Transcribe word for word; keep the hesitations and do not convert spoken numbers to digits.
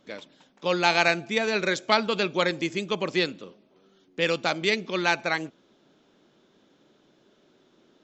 con la garantía del respaldo del cuarenta y cinco por ciento, pero también con la tranquilidad